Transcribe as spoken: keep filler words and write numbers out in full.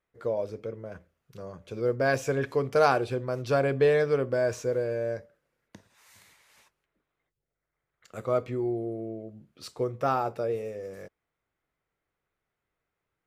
cose per me. No, cioè dovrebbe essere il contrario, cioè il mangiare bene dovrebbe essere la cosa più scontata e